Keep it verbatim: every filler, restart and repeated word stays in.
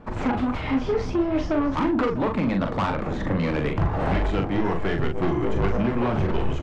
Have you seen yourself? I'm good looking in the platypus community. Mix up your favorite foods with new Lunchables.